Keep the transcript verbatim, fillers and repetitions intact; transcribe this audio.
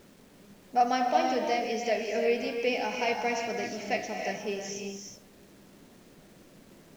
But my point to them is that we already pay a high price for the effects of the haze.